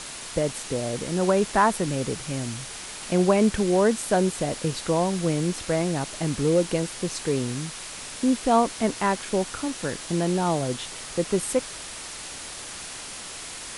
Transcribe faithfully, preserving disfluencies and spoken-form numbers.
bedstead, and the way fascinated him. And when towards sunset a strong wind sprang up and blew against the stream, he felt an actual comfort in the knowledge that the sick